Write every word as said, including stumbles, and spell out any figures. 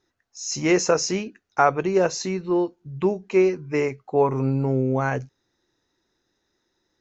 Si es así, habría sido duque de Cornualla.